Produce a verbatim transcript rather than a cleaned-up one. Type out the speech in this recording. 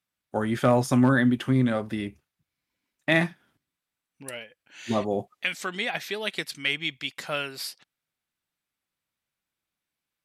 or you fell somewhere in between of the eh right level. And for me, I feel like it's maybe because